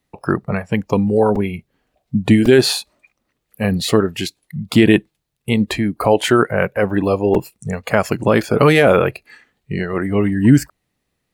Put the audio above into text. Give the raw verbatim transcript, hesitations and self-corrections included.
group. And I think the more we do this and sort of just get it into culture at every level of, you know, Catholic life, that, oh yeah, like you go to, you go to your youth